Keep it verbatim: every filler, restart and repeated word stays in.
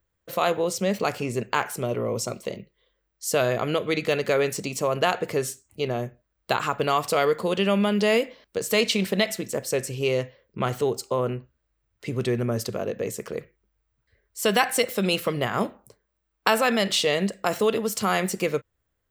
Will Smith like he's an axe murderer or something. So I'm not really going to go into detail on that because, you know, that happened after I recorded on Monday. But stay tuned for next week's episode to hear my thoughts on people doing the most about it, basically. So that's it for me from now. As I mentioned, I thought it was time to give a